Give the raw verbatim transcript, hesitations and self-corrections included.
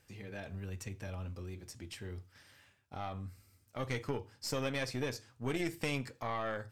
to hear that and really take that on and believe it to be true. Um, okay, cool. So let me ask you this. What do you think are